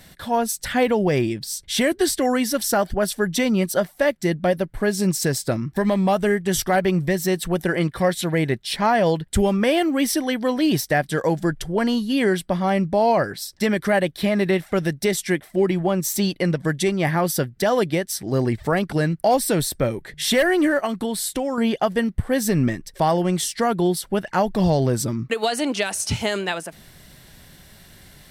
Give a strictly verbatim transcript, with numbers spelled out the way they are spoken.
caused tidal waves, shared the stories of Southwest Virginians affected by the prison system, from a mother describing visits with her incarcerated child to a man recently released after over twenty years behind bars. Democratic candidate for the District forty-one seat in the Virginia House of Delegates, Lily Franklin, also spoke, sharing her uncle's story of imprisonment following struggles with alcoholism. It wasn't just him that was a